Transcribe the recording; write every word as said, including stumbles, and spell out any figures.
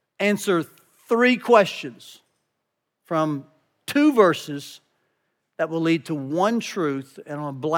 answer three questions from two verses that will lead to one truth, and on a